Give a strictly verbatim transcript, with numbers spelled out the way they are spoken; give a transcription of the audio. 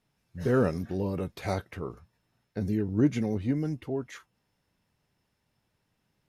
Baron Blood attacked her, and the original Human Torch